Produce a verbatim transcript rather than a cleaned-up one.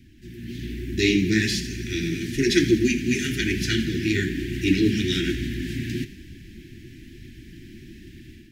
They invest, uh, for example, we, we have an example here in Old Havana.